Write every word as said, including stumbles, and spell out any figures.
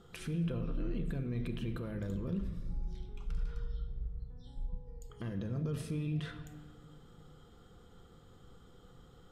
filter, you can make it required as well. Add another field.